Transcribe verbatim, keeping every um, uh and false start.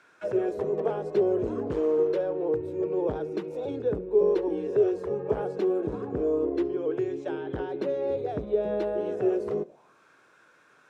He's a super story, no. They want to know as it's in the go. He's a super story, no.